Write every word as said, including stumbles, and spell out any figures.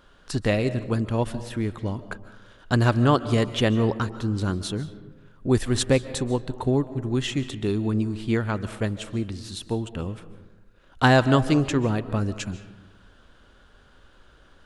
today that went off at three o'clock, and have not yet General Acton's answer, with respect to what the court would wish you to do when you hear how the French fleet is disposed of, I have nothing to write by the train.